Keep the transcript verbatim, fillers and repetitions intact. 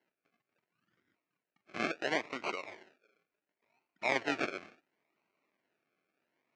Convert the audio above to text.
I don't think so. I don't think so.